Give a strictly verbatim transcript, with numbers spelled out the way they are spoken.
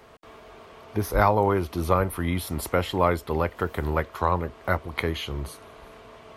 This alloy is designed for use in specialized electric and electronic applications.